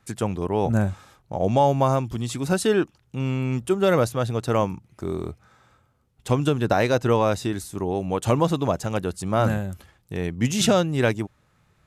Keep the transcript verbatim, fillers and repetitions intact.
있을 정도로 네. 어마어마한 분이시고 사실 음, 좀 전에 말씀하신 것처럼 그 점점 이제 나이가 들어가실수록 뭐 젊어서도 마찬가지였지만 네. 예, 뮤지션이라기